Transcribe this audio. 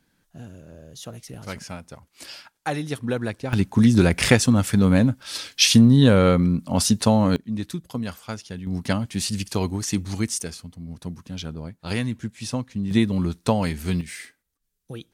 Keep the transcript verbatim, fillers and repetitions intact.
euh, sur l'accélération. Sur l'accélérateur. Allez lire Blablacar, les coulisses de la création d'un phénomène. Je finis euh, en citant une des toutes premières phrases qu'il y a du bouquin. Tu cites Victor Hugo, c'est bourré de citations, ton, ton bouquin, j'ai adoré. Rien n'est plus puissant qu'une idée dont le temps est venu. Oui.